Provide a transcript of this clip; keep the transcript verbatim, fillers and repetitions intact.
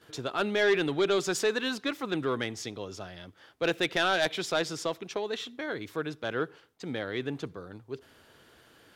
To the unmarried and the widows, I say that it is good for them to remain single as I am. But if they cannot exercise the self-control, they should marry, for it is better to marry than to burn with